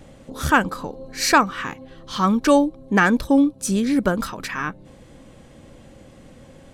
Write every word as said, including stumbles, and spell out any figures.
汉口、上海、杭州、南通及日本考察。